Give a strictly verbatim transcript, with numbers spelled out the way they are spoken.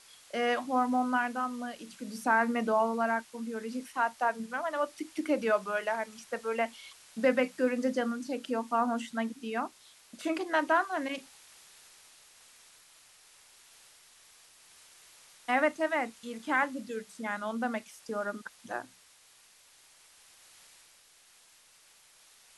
e, hormonlardan mı, içgüdüsel mi, doğal olarak mı, biyolojik saatten bilmiyorum. Hani o tık tık ediyor böyle, hani işte böyle bebek görünce canın çekiyor falan, hoşuna gidiyor. Çünkü neden hani evet evet, ilkel bir dürtü yani, onu demek istiyorum ben de.